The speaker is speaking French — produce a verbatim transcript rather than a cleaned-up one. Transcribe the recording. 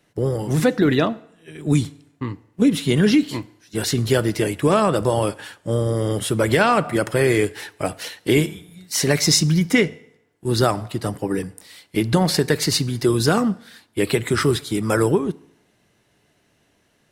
Bon, vous faites le lien ? Oui. Hum. Oui, parce qu'il y a une logique. Hum. Je veux dire, c'est une guerre des territoires. D'abord, on se bagarre, et puis après, voilà. Et c'est l'accessibilité aux armes qui est un problème. Et dans cette accessibilité aux armes, il y a quelque chose qui est malheureux.